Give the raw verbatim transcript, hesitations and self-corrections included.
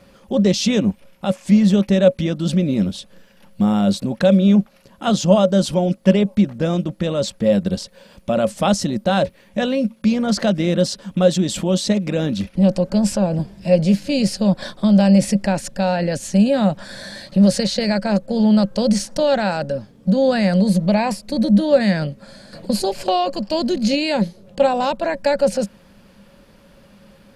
O destino, a fisioterapia dos meninos. Mas no caminho, as rodas vão trepidando pelas pedras. Para facilitar, ela empina as cadeiras, mas o esforço é grande. Eu tô cansada. É difícil andar nesse cascalho assim, ó, e você chegar com a coluna toda estourada, doendo, os braços tudo doendo. O sufoco todo dia, pra lá, pra cá com essas